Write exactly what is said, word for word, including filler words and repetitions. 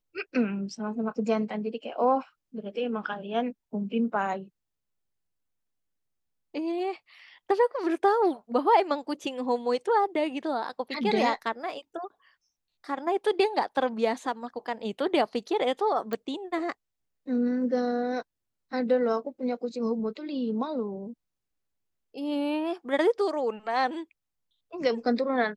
Mhm, sama-sama kejantan. Jadi kayak, oh berarti emang kalian umpimpai. Eh, tapi aku baru tahu bahwa emang kucing homo itu ada gitu loh. Aku pikir ya Ada. karena itu karena itu dia nggak terbiasa melakukan itu, dia pikir itu betina. Enggak. Ada loh, aku punya kucing homo tuh lima loh. Ih, berarti turunan. Enggak, bukan turunan.